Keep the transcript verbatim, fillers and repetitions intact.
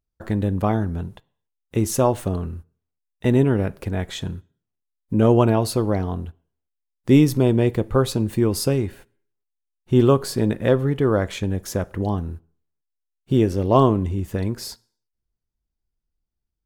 darkened environment, a cell phone, an internet connection, no one else around. These may make a person feel safe. He looks in every direction except one. He is alone, he thinks.